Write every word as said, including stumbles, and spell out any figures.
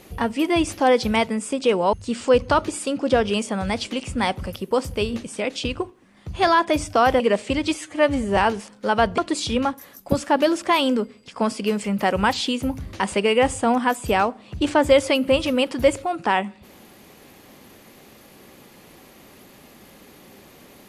A vida e história de Madden C J Wall, que foi top cinco de audiência no Netflix na época que postei esse artigo, relata a história da filha de escravizados, lavada de autoestima, com os cabelos caindo, que conseguiu enfrentar o machismo, a segregação racial e fazer seu empreendimento despontar.